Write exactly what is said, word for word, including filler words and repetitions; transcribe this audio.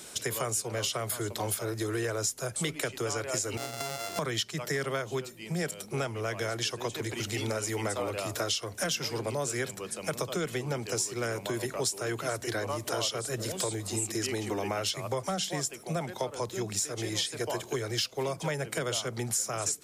Stefan Szomesán főtanfelügyelő jelezte még kétezer-tizenöt. Arra is kitérve, hogy miért nem legális a katolikus gimnázium megalakítása. Elsősorban azért, mert a törvény nem teszi lehetővé osztályok átirányítását egyik tanügyi intézményből a másikba. Másrészt nem kaphat jogi személyiséget egy olyan iskola, amelynek kevesebb mint száz